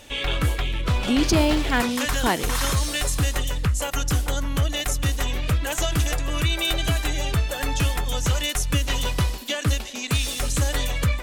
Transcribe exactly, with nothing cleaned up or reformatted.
دی جی حمید خارج.